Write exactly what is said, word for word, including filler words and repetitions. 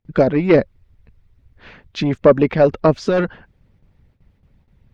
कर रही है। चीफ पब्लिक हेल्थ अफसर